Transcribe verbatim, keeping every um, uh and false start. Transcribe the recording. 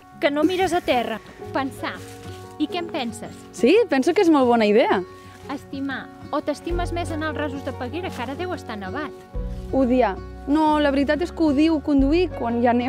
Que no mires a terra. Pensar. I què en penses? Sí, penso que és molt bona idea. Estimar. O t'estimes més en els rasos de Peguera, que ara deu estar nevat. Odiar. No, la veritat és que odio conduir quan hi ha neu.